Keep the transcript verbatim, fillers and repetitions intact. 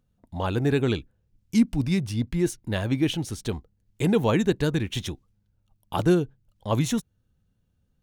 മലനിരകളിൽ ഈ പുതിയ ജി.പി.എസ്. നാവിഗേഷൻ സിസ്റ്റം എന്നെ വഴി തെറ്റാതെ രക്ഷിച്ചു. അത് അവിശ്വ